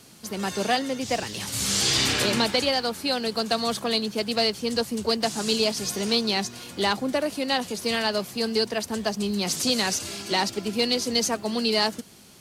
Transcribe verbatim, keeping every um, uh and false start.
De Matorral Mediterráneo. En materia de adopción, hoy contamos con la iniciativa de ciento cincuenta familias extremeñas. La Junta Regional gestiona la adopción de otras tantas niñas chinas. Las peticiones en esa comunidad